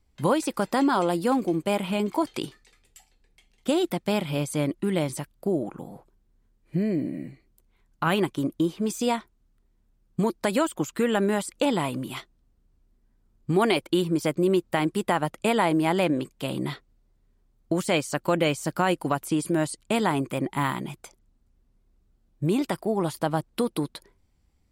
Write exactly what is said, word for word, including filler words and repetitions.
Voisiko tämä olla jonkun perheen koti? Keitä perheeseen yleensä kuuluu? Hmm, ainakin ihmisiä, mutta joskus kyllä myös eläimiä. Monet ihmiset nimittäin pitävät eläimiä lemmikkeinä. Useissa kodeissa kaikuvat siis myös eläinten äänet. Miltä kuulostavat tutut